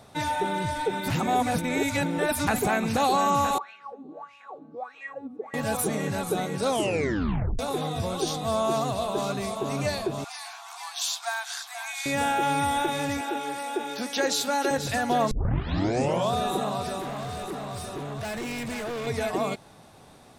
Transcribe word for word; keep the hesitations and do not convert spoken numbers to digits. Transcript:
تمام دیگه نفسندا سینه زندا خوشحالی دیگه خوشبختی یعنی تو کشورت امام غریبی و